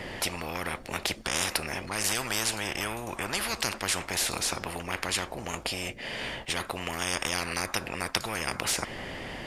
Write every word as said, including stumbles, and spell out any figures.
que mora aqui perto, né? Mas eu mesmo, eu, eu nem vou tanto pra João Pessoa, sabe? Eu vou mais pra Jacumã, que Jacumã é, é a nata, nata goiaba, sabe?